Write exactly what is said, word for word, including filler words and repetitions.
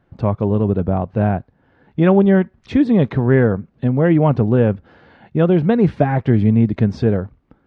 talk a little bit about that. You know, when you're choosing a career and where you want to live, you know, there's many factors you need to consider.